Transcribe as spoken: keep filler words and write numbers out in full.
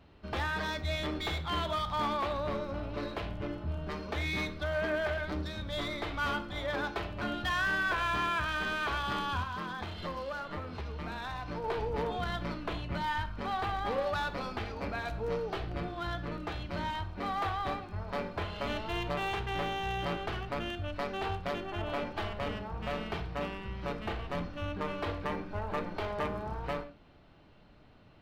Can again be our own. Return to me, my dear, and I welcome you back home. Welcome me back home. Welcome you back home. Welcome me back home.